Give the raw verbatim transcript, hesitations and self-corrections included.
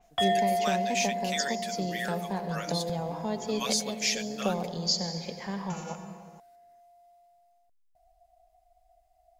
預計在一九九七至九八年度有開支的一千個以上其他項目。